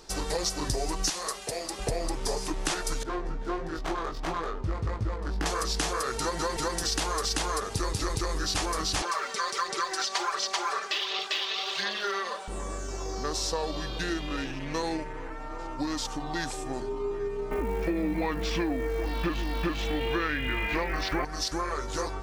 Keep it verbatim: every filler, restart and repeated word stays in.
hustling all the time, all, all about the paper. Young, young is grind, grind, young, young, young is grind, grind, young, young, young is grind, grind, young, young, young is grind, grind, young, young, young is grind, grind. Yeah, that's how we get it, you know. Wiz Khalifa, four one two, Pennsylvania, young is grind, young.